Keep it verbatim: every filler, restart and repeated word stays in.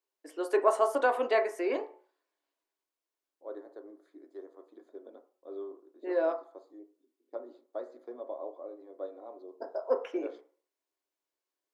Ist lustig, was hast du da von der gesehen? Oh, die hat ja viele, die hat ja voll viele Filme, ne? Also, ich, ja. fast die, ich weiß die Filme aber auch alle nicht mehr bei Namen so. Okay.